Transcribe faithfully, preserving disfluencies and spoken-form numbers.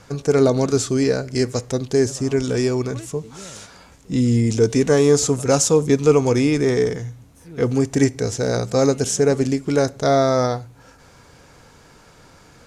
era el amor de su vida, que es bastante decir en la vida de un elfo, y lo tiene ahí en sus brazos viéndolo morir, eh, es muy triste, o sea, toda la tercera película está